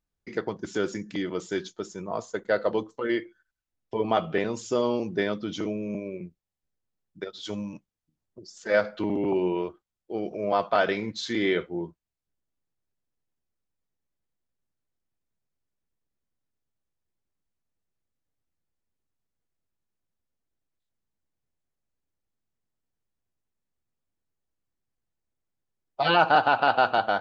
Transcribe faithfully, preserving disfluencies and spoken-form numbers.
que aconteceu assim que você, tipo assim, nossa, que acabou que foi, foi uma bênção dentro de um, dentro de um, um certo, um, um aparente erro.